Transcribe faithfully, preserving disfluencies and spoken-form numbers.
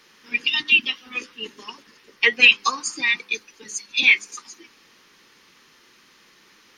There were twenty different people, and they all said it was his.